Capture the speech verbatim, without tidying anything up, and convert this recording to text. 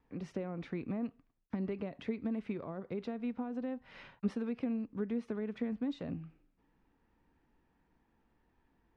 to stay on treatment and to get treatment if you are H I V positive, so that we can reduce the rate of transmission.